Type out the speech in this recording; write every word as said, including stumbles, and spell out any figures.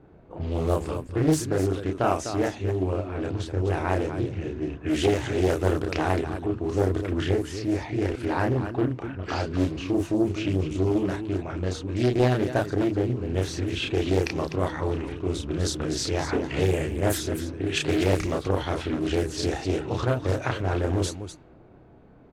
منظم. بالنسبة للقطاع السياحي هو على مستوى عالمي، الجائحة هي ضربت العالم الكل وضربت الوجهات السياحية في العالم الكل. احنا قاعدين نشوفوا نمشيو نزوروا نحكيو مع مسؤولين، يعني تقريبا نفس الإشكاليات المطروحة حول الفلوس بالنسبة للسياحة هي نفس الإشكاليات المطروحة في الوجهات السياحية الأخرى. احنا على مستوى